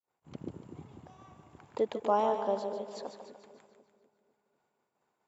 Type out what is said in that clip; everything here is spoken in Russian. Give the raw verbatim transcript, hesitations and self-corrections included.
Ты тупая, оказывается.